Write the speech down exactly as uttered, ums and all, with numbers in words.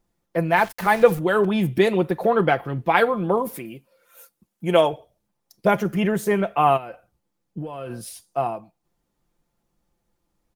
And that's kind of where we've been with the cornerback room. Byron Murphy, you know, Patrick Peterson uh, was um,